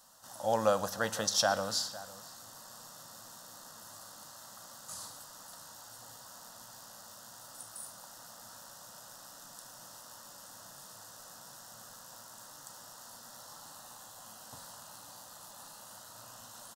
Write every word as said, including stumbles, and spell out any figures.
all uh, with ray traced shadows.